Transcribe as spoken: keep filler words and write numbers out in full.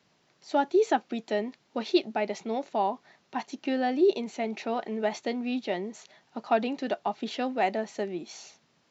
swathes of Britain were hit by the snowfall particularly in central and western regions according to the official weather service